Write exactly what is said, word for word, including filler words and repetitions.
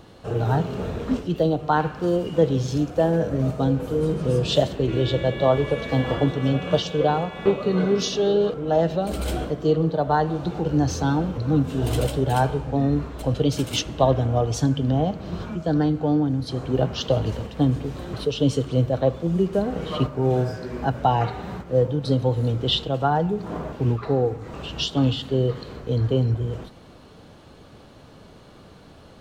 E tenho a parte da visita enquanto uh, chefe da Igreja Católica, portanto, o componente pastoral, o que nos uh, leva a ter um trabalho de coordenação muito aturado com a Conferência Episcopal de Angola e Santo Tomé e também com a Anunciatura Apostólica. Portanto, a Sua Excelência Presidente da República ficou a par uh, do desenvolvimento deste trabalho, colocou as questões que entende